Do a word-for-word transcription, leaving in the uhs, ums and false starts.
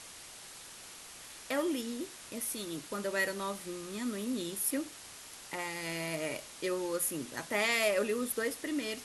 Eu li, assim, quando eu era novinha, no início, é, eu, assim, até eu li os dois primeiros,